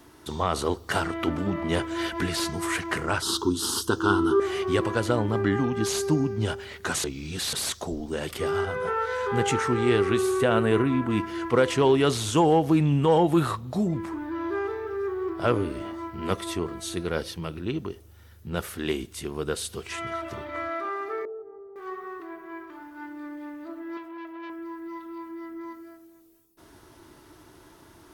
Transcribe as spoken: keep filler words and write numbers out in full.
Смазал карту будня, плеснувши краску из стакана. Я показал на блюде студня косые скулы океана. На чешуе жестяной рыбы прочел я зовы новых губ. А вы ноктюрн сыграть могли бы на флейте водосточных труб?